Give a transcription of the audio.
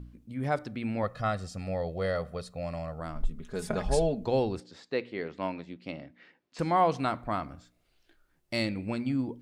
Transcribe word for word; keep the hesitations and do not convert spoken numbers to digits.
you have to be more conscious and more aware of what's going on around you, because Facts. the whole goal is to stick here as long as you can. Tomorrow's not promised. And when you